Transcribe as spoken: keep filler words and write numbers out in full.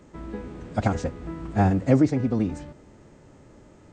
a counterfeit. And everything he believed